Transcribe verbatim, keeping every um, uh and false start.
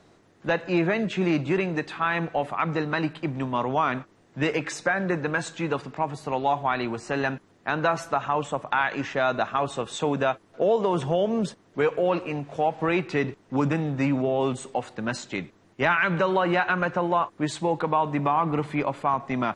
that eventually during the time of Abdul Malik ibn Marwan, they expanded the masjid of the Prophet ﷺ, and thus the house of Aisha, the house of Sauda, all those homes were all incorporated within the walls of the masjid. Ya Abdullah, Ya Amatallah, we spoke about the biography of Fatima.